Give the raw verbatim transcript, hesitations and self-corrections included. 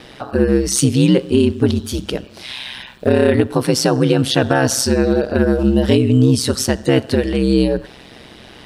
euh, civile et politique. Euh, le professeur William Schabas euh, euh, réunit sur sa tête les,